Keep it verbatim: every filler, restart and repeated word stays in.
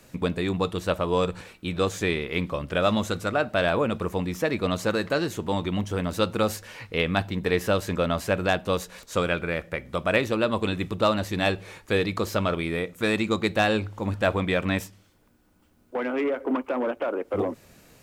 cincuenta y uno votos a favor y doce en contra. Vamos a charlar para, bueno, profundizar y conocer detalles. Supongo que muchos de nosotros eh, más que interesados en conocer datos sobre el respecto. Para ello hablamos con el diputado nacional Federico Zamarbide. Federico, ¿qué tal? ¿Cómo estás? Buen viernes. Buenos días, ¿cómo están? Buenas tardes, perdón.